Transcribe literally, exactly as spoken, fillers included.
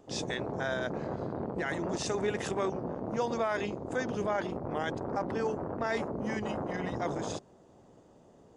En uh, ja jongens, zo wil ik gewoon januari, februari, maart, april, mei, juni, juli, augustus.